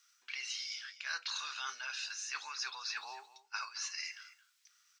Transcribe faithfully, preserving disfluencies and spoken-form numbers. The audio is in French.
Plaisir quatre-vingt-neuf zéro zéro zéro à Auxerre.